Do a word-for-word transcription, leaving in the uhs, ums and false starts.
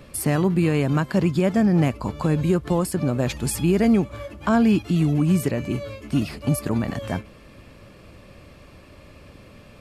selu bio je makar jedan neko ko je bio posebno vešt u sviranju, ali i u izradi tih instrumenata.